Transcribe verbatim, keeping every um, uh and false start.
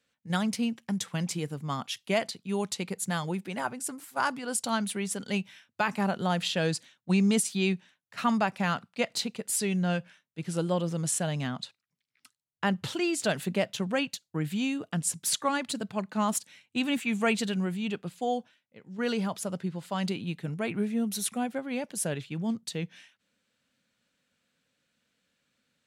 nineteenth and twentieth of March. Get your tickets now. We've been having some fabulous times recently back out at live shows. We miss you. Come back out. Get tickets soon, though, because a lot of them are selling out. And please don't forget to rate, review, and subscribe to the podcast. Even if you've rated and reviewed it before, it really helps other people find it. You can rate, review, and subscribe for every episode if you want to.